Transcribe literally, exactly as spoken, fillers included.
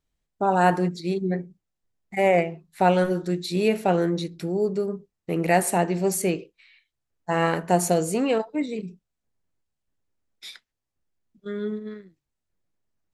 Falar do dia. É, falando do dia, falando de tudo. É engraçado. E você? Tá, tá sozinha hoje? Hum,